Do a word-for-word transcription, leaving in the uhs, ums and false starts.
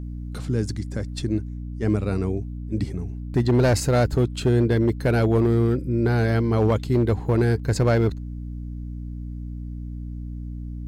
ክፍለ ዝግጅታችን ያመራነው እንዲህ ነው። የጅምላ ስርዓቶች እንደሚከናወኑና ያማዋኪ እንደሆነ ከሰብአዊ መብት